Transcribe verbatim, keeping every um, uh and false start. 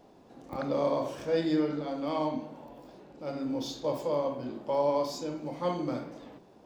على خير الأنام المصطفى بالقاسم محمد